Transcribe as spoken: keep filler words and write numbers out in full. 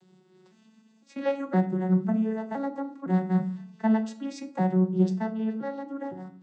Si la llum dura en un període de la temporada, cal explicitar-ho i establir-ne la durada.